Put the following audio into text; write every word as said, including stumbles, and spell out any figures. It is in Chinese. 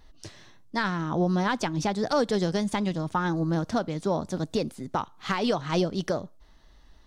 那我们要讲一下，就是二九九跟三九九的方案，我们有特别做这个电子报，还有还有一个